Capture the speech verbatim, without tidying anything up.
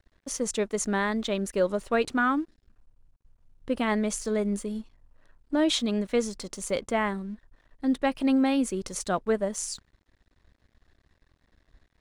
"The sister of this man, James Gilverthwaite, ma'am," began Mister Lindsay, motioning the visitor to sit down, and beckoning Maisie to stop with us.